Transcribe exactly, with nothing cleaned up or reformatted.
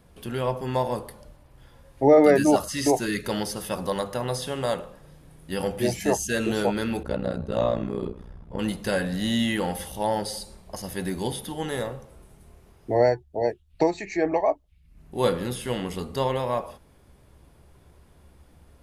Tout le rap au Maroc. Ouais, Il y a ouais, des lourd, artistes, lourd, ils commencent à faire dans l'international. Ils bien remplissent des sûr, scènes bien euh, sûr. même au Canada, me- en Italie, en France. Ah, ça fait des grosses tournées, hein. Ouais, ouais. Toi aussi, tu aimes le rap? Ouais, bien sûr, moi j'adore le rap.